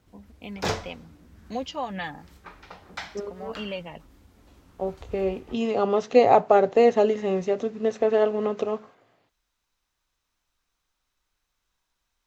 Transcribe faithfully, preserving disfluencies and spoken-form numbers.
en ese tema. Mucho o nada. Es como ilegal. Ok, y digamos que aparte de esa licencia, ¿tú tienes que hacer algún otro